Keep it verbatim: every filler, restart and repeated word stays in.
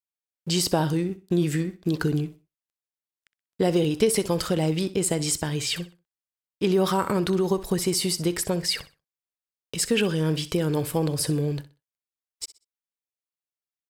Disparu, ni vu, ni connu. La vérité, c'est qu'entre la vie et sa disparition, il y aura un douloureux processus d'extinction. Est-ce que j'aurais invité un enfant dans ce monde ?